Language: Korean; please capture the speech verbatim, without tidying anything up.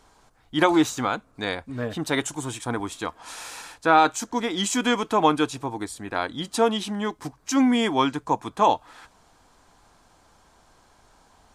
일하고 계시지만 네, 네. 힘차게 축구 소식 전해보시죠. 자, 축구계 이슈들부터 먼저 짚어보겠습니다. 이천이십육 북중미 월드컵부터